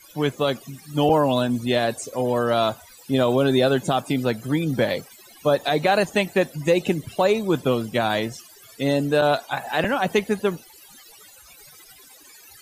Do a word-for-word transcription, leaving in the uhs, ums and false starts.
with like New Orleans yet, or uh, you know, one of the other top teams like Green Bay. But I got to think that they can play with those guys, and uh, I, I don't know. I think that the